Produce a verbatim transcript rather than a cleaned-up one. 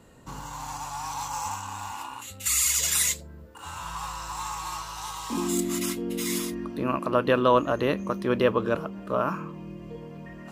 Tengok kalau dia lawan adik, kau tengok dia bergerak tu ah.